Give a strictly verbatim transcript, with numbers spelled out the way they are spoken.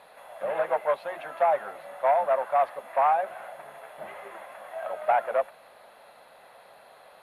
No legal procedure, Tigers. Call. That'll cost them five. That'll back it up.